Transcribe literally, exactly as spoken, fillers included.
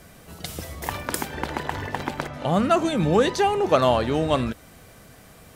あんな風に燃えちゃうのかな、溶岩の